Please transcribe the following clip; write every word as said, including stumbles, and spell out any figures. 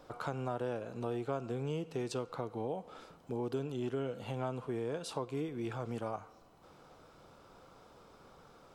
악한 날에 너희가 능히 대적하고 모든 일을 행한 후에 서기 위함이라.